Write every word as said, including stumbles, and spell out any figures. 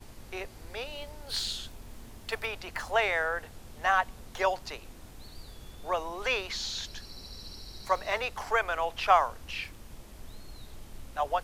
It means to be declared not guilty, released from any criminal charge. Now, once